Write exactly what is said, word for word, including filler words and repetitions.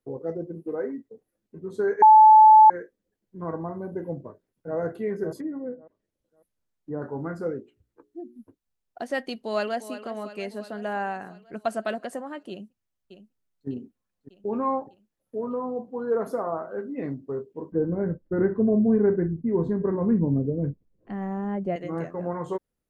aguacate trituradito. Entonces, eh, normalmente comparto. Cada quien se sirve y a comer se ha dicho. O sea, tipo algo así algo como así, que esos son la, los pasapalos que hacemos aquí. Sí. Sí. Uno, uno pudiera, o sea, es bien, pues, porque no es, pero es como muy repetitivo, siempre lo mismo, ¿me entiendes? Ah, ya te No es entiendo. como nosotros